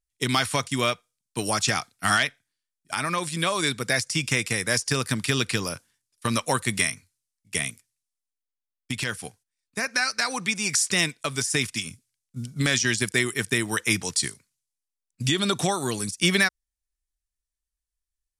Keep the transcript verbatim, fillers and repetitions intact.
It might fuck you up, but watch out, all right? I don't know if you know this, but that's T K K. That's Tilikum Killa Killa from the Orca gang. Gang. Be careful. That that that would be the extent of the safety measures if they if they were able to. Given the court rulings, even after